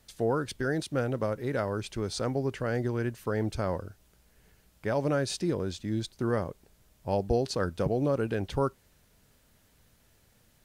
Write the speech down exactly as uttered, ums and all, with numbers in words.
Four experienced men about eight hours to assemble the triangulated frame tower. Galvanized steel is used throughout. All bolts are double nutted and torqued.